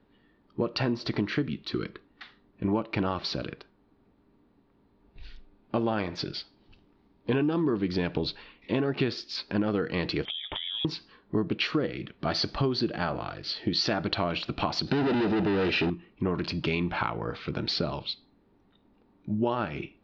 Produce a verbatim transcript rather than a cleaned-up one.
What tends to contribute to it, and what can offset it? Alliances. In a number of examples, anarchists and other anti-authorities were betrayed by supposed allies who sabotaged the possibility of liberation in order to gain power for themselves. Why